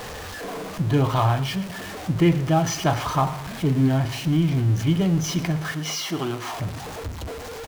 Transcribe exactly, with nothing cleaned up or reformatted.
De rage, Devdas la frappe et lui inflige une vilaine cicatrice sur le front.